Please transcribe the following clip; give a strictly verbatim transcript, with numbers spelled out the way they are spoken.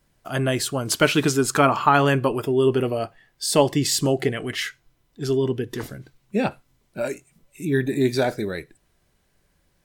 a nice one, especially because it's got a Highland, but with a little bit of a salty smoke in it, which is a little bit different. Yeah, uh, you're exactly right.